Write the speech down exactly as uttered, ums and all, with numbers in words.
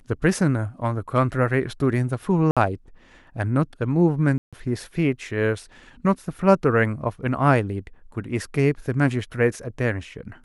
The prisoner, on the contrary, stood in the full light, and not a movement of his features, not the fluttering of an eyelid, could escape the magistrate's attention.